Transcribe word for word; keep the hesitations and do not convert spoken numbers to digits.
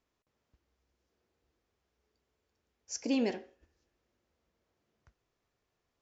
скример